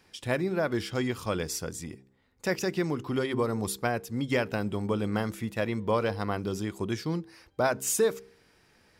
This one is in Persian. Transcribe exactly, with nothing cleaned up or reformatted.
ترین روش‌های خالص‌سازیه. تک تک مولکولای بار مثبت میگردن دنبال منفی ترین بار هم اندازه خودشون، بعد صفر